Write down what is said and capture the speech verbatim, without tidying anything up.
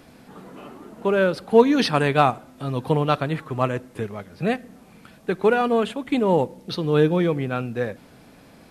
これこういう謝礼があのこの中に含まれているわけですね。でこれはあの初期のその英語読みなんで、